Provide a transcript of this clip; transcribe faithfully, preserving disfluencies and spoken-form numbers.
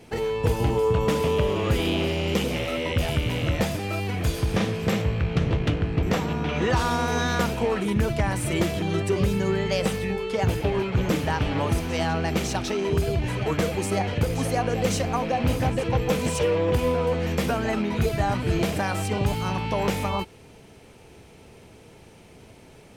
Oh, yeah. La colline cassée qui domine l'est du Caire pollue l'atmosphère, l'air est chargé oh, de poussière, de poussière, de déchets organiques en décomposition. Dans les milliers d'habitations, en tôle